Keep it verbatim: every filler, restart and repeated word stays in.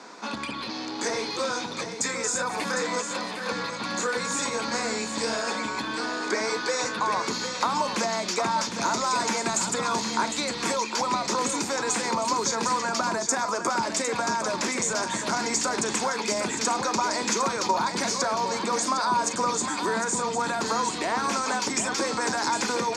Paper, do yourself a favor. Praise to your maker, baby. Uh, I'm a bad guy, I lie and I steal. I get built with my bros who feel the same emotion. Rolling by the tablet, by a table out of pizza. Honey start to twerk and talk about enjoyable. I catch the Holy Ghost, my eyes closed, rehearsing what I wrote down on that piece of paper that I threw